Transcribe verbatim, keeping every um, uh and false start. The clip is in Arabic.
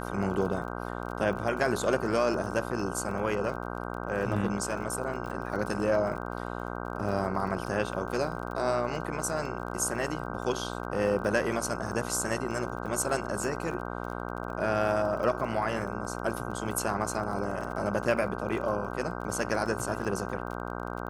في الموضوع ده. طيب هرجع لسؤالك اللي هو الاهداف السنويه ده. آه ناخد مم. مثال مثلا الحاجات اللي هي آه ما عملتهاش او كده. آه ممكن مثلا السنه دي بخش آه بلاقي مثلا اهدافي السنه دي ان انا كنت مثلا اذاكر آه رقم معين، مثلا ألف وخمسمية ساعه مثلا، على انا بتابع بطريقه كده، بسجل عدد الساعات اللي بذاكرها.